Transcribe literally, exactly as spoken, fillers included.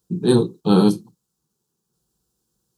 没有，呃，